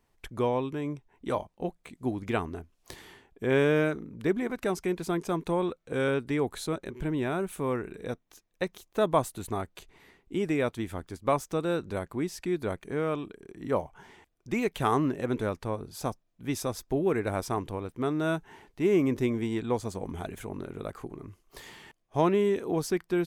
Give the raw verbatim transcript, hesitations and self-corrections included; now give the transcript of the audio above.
sportgalning, ja, och god granne. Eh, det blev ett ganska intressant samtal. Eh, det är också en premiär för ett äkta bastusnack i det att vi faktiskt bastade, drack whisky, drack öl, ja. Det kan eventuellt ha satt vissa spår i det här samtalet, men eh, det är ingenting vi låtsas om härifrån redaktionen. Har ni åsikter